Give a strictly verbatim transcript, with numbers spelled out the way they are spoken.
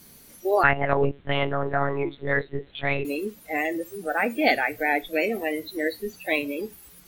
Well, I had always planned on going into nurses training, and this is what I did. I graduated and went into nurses training,